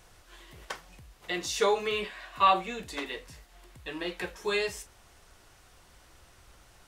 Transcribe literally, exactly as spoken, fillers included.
and show me how you did it and make a twist.